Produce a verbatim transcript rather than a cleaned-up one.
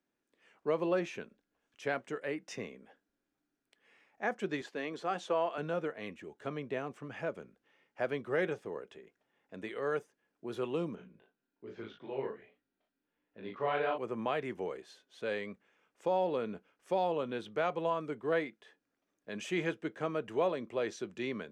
Revelation chapter eighteen. After these things I saw another angel coming down from heaven, having great authority, and the earth was illumined with his glory. And he cried out with a mighty voice, saying, Fallen, fallen is Babylon the Great, and she has become a dwelling place of demons,